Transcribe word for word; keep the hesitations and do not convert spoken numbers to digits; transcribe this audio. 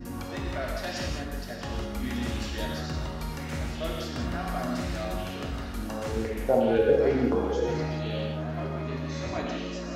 Think about testing their potential using these reactors and focusing on how balanced they are.